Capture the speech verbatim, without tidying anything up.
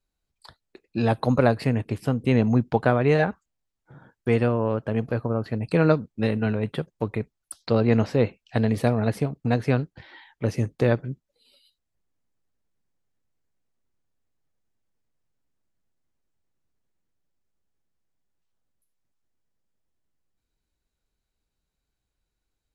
La compra de acciones que son, tiene muy poca variedad, pero también puedes comprar acciones, que no lo, eh, no lo he hecho porque todavía no sé analizar una acción, una acción, recién estoy apren-